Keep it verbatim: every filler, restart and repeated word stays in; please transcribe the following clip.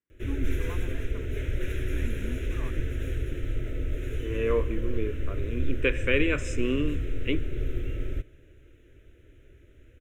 É horrível mesmo, cara. Interferem assim. Hein?